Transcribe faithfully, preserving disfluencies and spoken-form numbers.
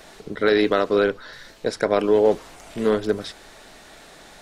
ready para poder escapar luego no es demasiado.